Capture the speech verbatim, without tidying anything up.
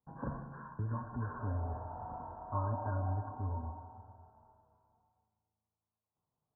Do not be afraid. I am the cure.